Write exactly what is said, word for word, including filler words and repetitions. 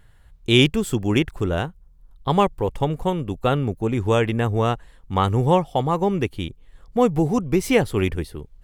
এইটো চুবুৰীত খোলা আমাৰ প্ৰথমখন দোকান মুকলি হোৱাৰ দিনা হোৱা মানুহৰ সমাগম দেখি মই বহুত বেছি আচৰিত হৈছোঁ।